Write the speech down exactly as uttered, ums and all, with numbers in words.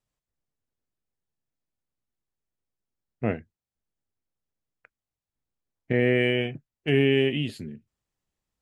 はい。えー、えー、いいですね。